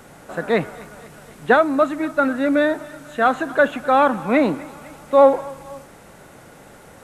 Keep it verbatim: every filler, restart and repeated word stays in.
सके। जब मजहबी तंजीमें सियासत का शिकार हुई तो